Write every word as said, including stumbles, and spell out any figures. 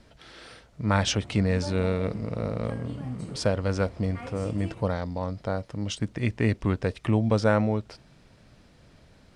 máshogy kinéző szervezet, mint, mint korábban. Tehát most itt, itt épült egy klub az elmúlt